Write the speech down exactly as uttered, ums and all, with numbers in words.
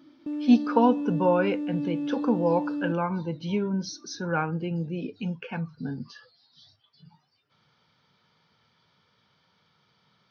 He called the boy, and they took a walk along the dunes surrounding the encampment.